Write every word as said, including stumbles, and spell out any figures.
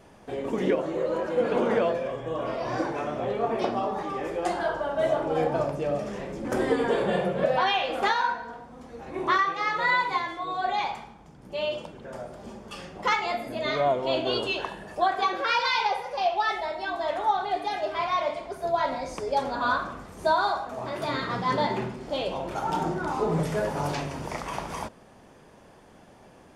贵哦，贵哦。Okay, so agama dan murid. Okay， 看你的纸巾啊。OK， 第一句，我讲 highlight 的是可以万能用的，如果我没有叫你 highlight 的，就不是万能使用了哈。So， 看一下啊 agama， 可以。